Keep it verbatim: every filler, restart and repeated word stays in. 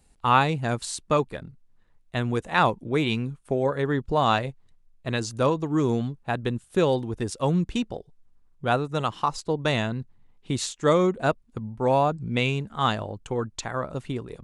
I have spoken, and without waiting for a reply, and as though the room had been filled with his own people, rather than a hostile band, he strode up the broad main aisle toward Tara of Helium.